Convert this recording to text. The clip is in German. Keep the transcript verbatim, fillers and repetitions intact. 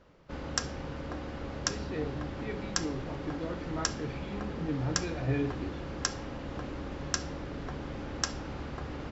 Bisher sind vier Videos auf dem deutschen Markt erschienen und im Handel erhältlich.